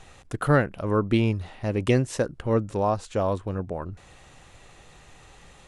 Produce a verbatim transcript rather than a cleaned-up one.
The current of our being had again set toward the lost Giles Winterbourne.